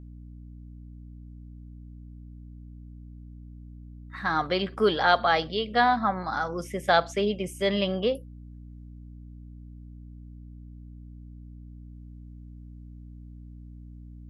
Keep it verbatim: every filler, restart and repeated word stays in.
हाँ बिल्कुल, आप आइएगा, हम अ, उस हिसाब से ही डिसीजन लेंगे।